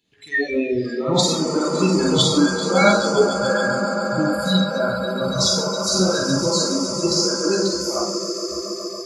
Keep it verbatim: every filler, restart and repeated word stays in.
Perché la nostra cooperativa, il nostro elettorato confida nella trasformazione di cose di testa che ho detto e fatto.